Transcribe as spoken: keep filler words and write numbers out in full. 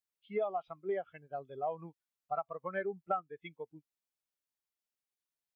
guía a la Asamblea General de la ONU para proponer un plan de cinco puntos